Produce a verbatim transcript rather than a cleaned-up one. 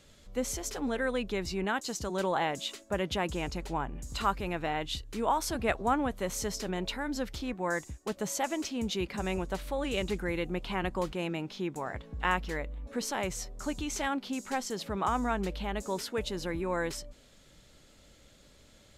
This system literally gives you not just a little edge, but a gigantic one. Talking of edge, you also get one with this system in terms of keyboard, with the seventeen G coming with a fully integrated mechanical gaming keyboard. Accurate, precise, clicky sound key presses from Omron Mechanical Switches are yours.